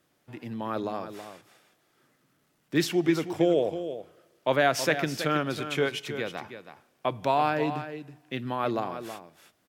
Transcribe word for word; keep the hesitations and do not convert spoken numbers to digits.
in my love. This will be the core of our second term as a church together. Abide in my love.